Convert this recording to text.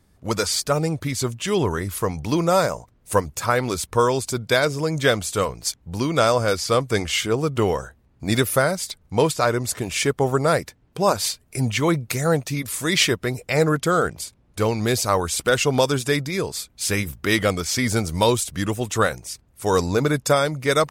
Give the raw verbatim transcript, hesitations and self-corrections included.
with a stunning piece of jewelry from Blue Nile. From timeless pearls to dazzling gemstones, Blue Nile has something she'll adore. Need it fast? Most items can ship overnight. Plus, enjoy guaranteed free shipping and returns. Don't miss our special Mother's Day deals. Save big on the season's most beautiful trends. For a limited time, get up